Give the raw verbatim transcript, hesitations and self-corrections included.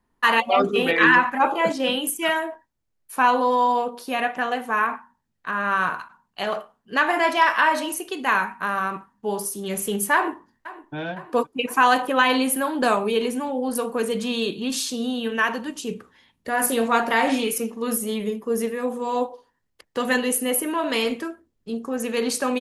Cara, a Quase agen- a bem. própria agência falou que era para levar a. ela- na verdade, é a, a agência que dá a bolsinha, assim, sabe? É. Porque fala que lá eles não dão e eles não usam coisa de lixinho, nada do tipo. Então, assim, eu vou atrás disso, inclusive. Inclusive, eu vou. Tô vendo isso nesse momento. Inclusive, eles estão